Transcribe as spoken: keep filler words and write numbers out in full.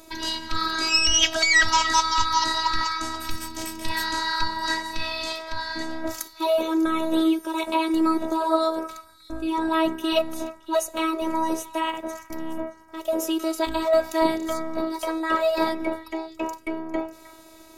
Hey, Hermione, you got an animal boat. Do you like it? What animal is that? I can see there's an elephant and there's a lion.